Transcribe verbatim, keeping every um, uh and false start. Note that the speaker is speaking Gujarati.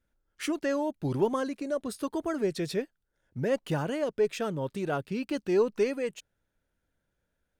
શું તેઓ પૂર્વ માલિકીનાં પુસ્તકો પણ વેચે છે? મેં ક્યારેય અપેક્ષા નહોતી રાખી કે તેઓ તે વેચ